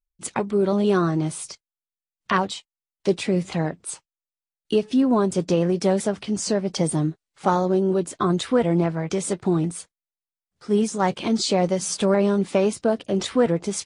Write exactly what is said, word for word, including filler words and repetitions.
are brutally honest. Ouch! The truth hurts. If you want a daily dose of conservatism, following Woods on Twitter never disappoints. Please like and share this story on Facebook and Twitter to